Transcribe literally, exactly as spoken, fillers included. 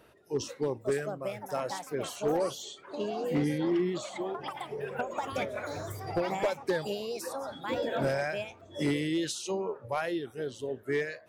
os problemas das pessoas. Isso. Poupa tempo. Poupa tempo. Isso vai resolver. Isso vai resolver